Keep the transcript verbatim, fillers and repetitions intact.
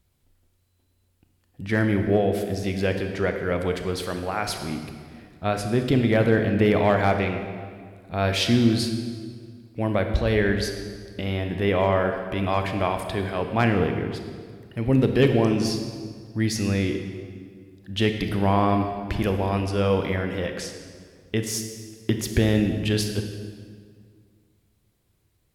Jeremy Wolf is the executive director of, which was from last week. Uh, so they've came together and they are having uh, shoes worn by players, and they are being auctioned off to help minor leaguers. And one of the big ones recently, Jake DeGrom, Pete Alonso, Aaron Hicks. It's it's been just a